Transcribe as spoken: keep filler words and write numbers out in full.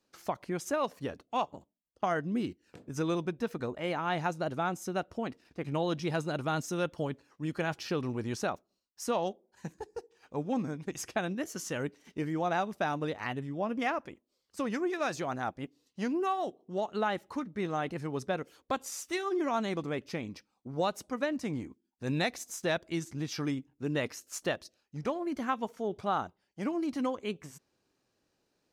fuck yourself yet. Oh, pardon me. It's a little bit difficult. A I hasn't advanced to that point. Technology hasn't advanced to that point where you can have children with yourself. So a woman is kind of necessary if you want to have a family and if you want to be happy. So you realize you're unhappy. You know what life could be like if it was better, but still you're unable to make change. What's preventing you? The next step is literally the next steps. You don't need to have a full plan. You don't need to know exactly